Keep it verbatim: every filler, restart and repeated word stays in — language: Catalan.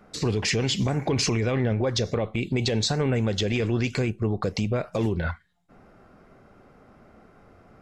Les produccions van consolidar un llenguatge propi mitjançant una imatgeria lúdica i provocativa a l'una.